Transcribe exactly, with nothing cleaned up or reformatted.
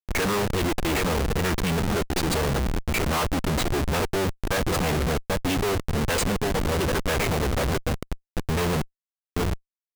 General educational and entertainment purposes only, and should not be considered medical, practice management, legal, investment, or other professional advice.